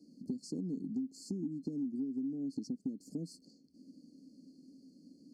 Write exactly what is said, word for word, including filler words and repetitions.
personnes. Donc ce week-end, gros événement, c'est Symphony Art France.